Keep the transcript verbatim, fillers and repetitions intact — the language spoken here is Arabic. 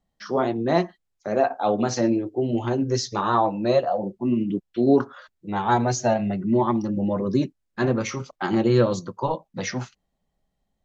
مشروع ما، فلا، او مثلا يكون مهندس معاه عمال، او يكون دكتور معاه مثلا مجموعه من الممرضين. انا بشوف، انا ليا اصدقاء بشوف